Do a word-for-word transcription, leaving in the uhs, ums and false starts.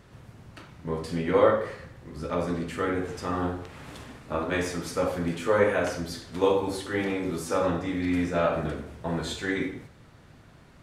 Moved to New York. Was, I was in Detroit at the time. I made some stuff in Detroit, had some local screenings, was selling D V Ds out in the, on the street.